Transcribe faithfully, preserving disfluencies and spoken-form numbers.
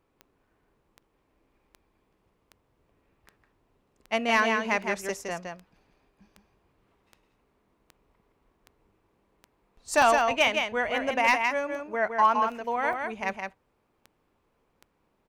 And now, and now you, have you have your, your system. system. So, so again, again, we're, we're in the bathroom, the bathroom we're, we're on, on the floor, floor. we have, we have